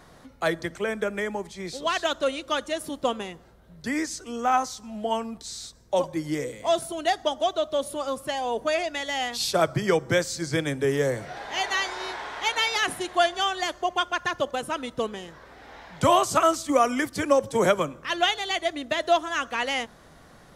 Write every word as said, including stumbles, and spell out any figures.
I declare in the name of Jesus. This last month of the year shall be your best season in the year. Those hands you are lifting up to heaven,